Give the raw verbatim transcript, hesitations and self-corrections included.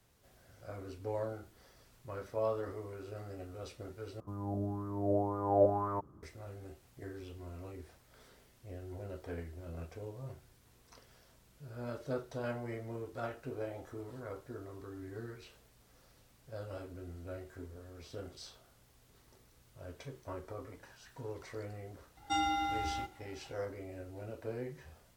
I was born, my father, who was in the investment business, first nine years of my life in Winnipeg, Manitoba. Uh, at that time we moved back to Vancouver after a number of years, and I've been in Vancouver ever since. I took my public school training basically starting in Winnipeg,